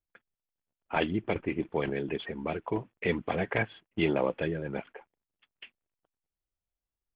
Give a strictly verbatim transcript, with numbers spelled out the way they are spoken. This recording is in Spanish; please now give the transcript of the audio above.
Allí participó en el desembarco en Paracas y en la batalla de Nazca.